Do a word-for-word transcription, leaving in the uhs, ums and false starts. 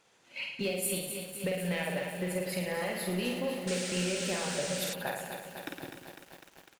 Y en sí, Bernarda, decepcionada de su hijo, le pide que abandone su casa.